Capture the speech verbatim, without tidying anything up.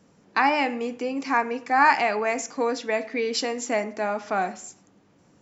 I am meeting Tamika at West Coast Recreation Centre first